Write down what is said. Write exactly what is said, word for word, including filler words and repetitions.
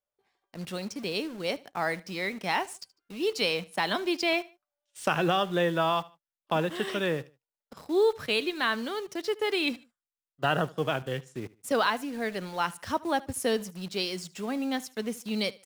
I'm joined today with our dear guest, ویجی. سلام ویجی. سلام لیلا. حالت چطوره؟ خوب، خیلی ممنون. تو چطوری؟ منم خوبم، مرسی. So as you heard in the last couple episodes, Vijay is joining us for this unit